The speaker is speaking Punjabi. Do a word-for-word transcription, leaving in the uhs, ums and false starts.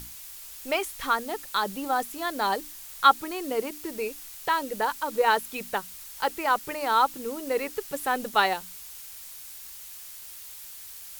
ਮੈਂ ਸਥਾਨਕ ਆਦਿਵਾਸੀਆਂ ਨਾਲ ਆਪਣੇ ਨਰਿਤ ਦੇ ਢੰਗ ਦਾ ਅਭਿਆਸ ਕੀਤਾ ਅਤੇ ਆਪਣੇ ਆਪ ਨੂੰ ਨਰਿਤ ਪਸੰਦ ਪਾਇਆ।